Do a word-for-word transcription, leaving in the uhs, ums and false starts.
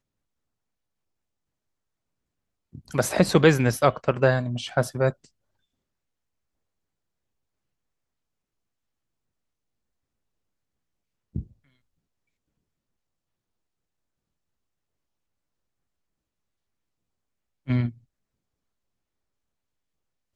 بس تحسه بيزنس اكتر ده، يعني مش حاسبات. امم